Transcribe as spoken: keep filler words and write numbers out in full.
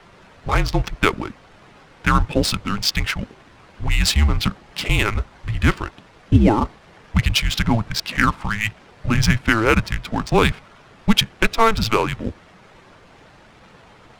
Lions don't think that way. They're impulsive, they're instinctual. We as humans are, can be different. Yeah. We can choose to go with this carefree, laissez-faire attitude towards life, which at times is valuable.